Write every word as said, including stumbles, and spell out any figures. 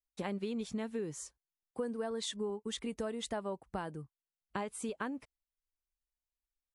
ein wenig nervös. Quando ela chegou, o escritório estava ocupado. Als sie an